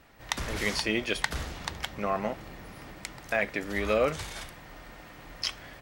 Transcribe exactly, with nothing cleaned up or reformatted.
As you can see, just normal. Active reload.